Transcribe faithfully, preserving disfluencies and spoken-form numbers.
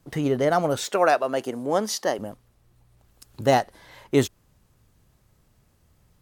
to you today, and I'm going to start out by making one statement that is